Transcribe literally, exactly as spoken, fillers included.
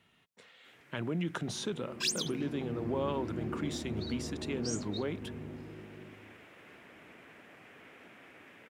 And when you consider that we're living in a world of increasing obesity and overweight,